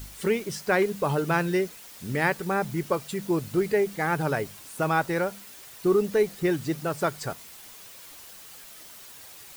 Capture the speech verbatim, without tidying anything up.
Free style पहलवानले म्याटमा विपक्षीको दुईटै काँधलाई समातेर तुरुन्तै खेल जित्न सक्छ।